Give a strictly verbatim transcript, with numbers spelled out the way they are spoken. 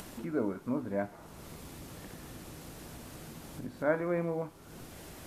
скидывают, но зря. Присаливаем его.